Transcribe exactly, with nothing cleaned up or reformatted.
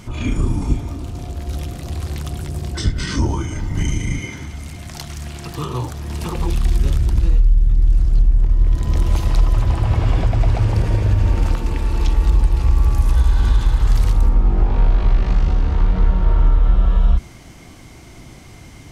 You to join me. Uh-oh. Uh-oh.